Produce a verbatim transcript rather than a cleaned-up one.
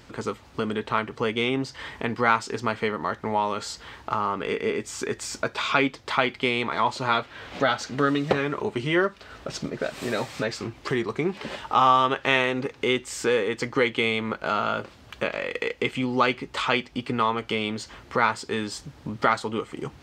because of limited time to play games, and Brass is my favorite Martin Wallace. Um, it, it's it's a tight, tight game. I also have Brass Birmingham over here. Let's make that, you know, nice and pretty looking. Um, and it's uh, it's a great game. Uh, if you like tight economic games, Brass is Brass will do it for you.